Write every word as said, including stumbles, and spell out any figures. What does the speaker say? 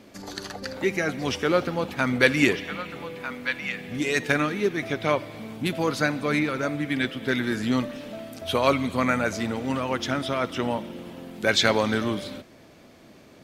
یکی از مشکلات ما تنبلیه، بی‌اعتنایی به کتاب. میپرسن گاهی آدم میبینه تو تلویزیون سوال میکنن از این و اون، آقا چند ساعت شما در شبانه روز